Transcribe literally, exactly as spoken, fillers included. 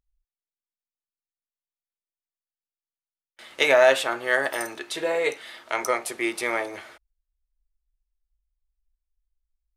Hey guys, Sean here, and today I'm going to be doing